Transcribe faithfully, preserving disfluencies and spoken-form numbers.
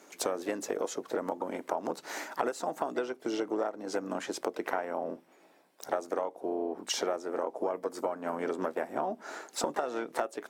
coraz więcej osób, które mogą jej pomóc, ale są founderzy, którzy regularnie ze mną się spotykają raz w roku, trzy razy w roku, albo dzwonią i rozmawiają. Są tacy, tacy